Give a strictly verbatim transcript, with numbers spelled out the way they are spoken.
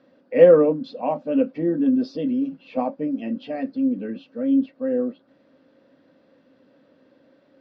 Arabs often appeared in the city, shopping and chanting their strange prayers.